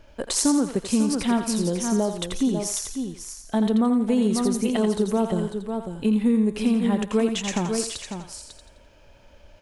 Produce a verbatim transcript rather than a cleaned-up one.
But some of the king's councillors loved peace, and among these was the elder brother, in whom the king had great trust.